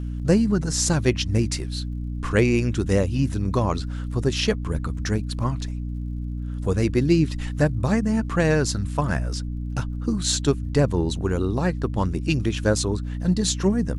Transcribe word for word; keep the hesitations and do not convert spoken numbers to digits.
They were the savage natives, praying to their heathen gods for the shipwreck of Drake's party. For they believed that by their prayers and fires, a host of devils would alight upon the English vessels and destroy them.